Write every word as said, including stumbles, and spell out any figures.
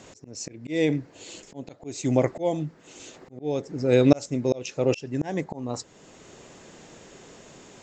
с Сергеем, он такой с юморком. Вот. У нас с ним была очень хорошая динамика, у нас